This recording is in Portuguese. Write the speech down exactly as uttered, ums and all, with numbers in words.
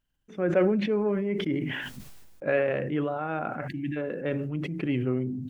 Mas algum dia eu vou vir aqui. É, e lá a comida é muito incrível.